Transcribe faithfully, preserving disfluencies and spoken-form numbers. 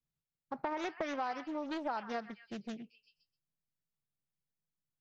और पहले पारिवारिक मूवी ज्यादा दिखती थी।